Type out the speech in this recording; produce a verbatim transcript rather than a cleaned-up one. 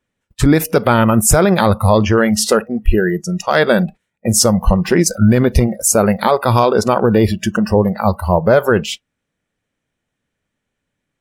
to lift the ban on selling alcohol during certain periods in Thailand. In some countries, limiting selling alcohol is not related to controlling alcohol beverage.